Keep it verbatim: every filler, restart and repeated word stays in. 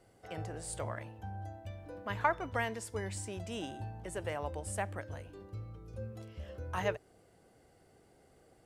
into the story. My Harp of Brandisware C D is available separately. I have